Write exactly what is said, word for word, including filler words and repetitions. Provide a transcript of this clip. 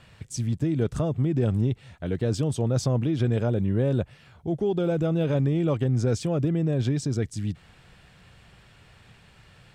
Activité le trente mai dernier à l'occasion de son assemblée générale annuelle. Au cours de la dernière année, l'organisation a déménagé ses activités.